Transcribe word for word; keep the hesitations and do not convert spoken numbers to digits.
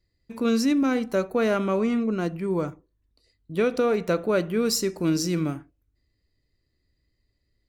Siku nzima itakuwa ya mawingu na jua. Joto itakuwa juu siku nzima.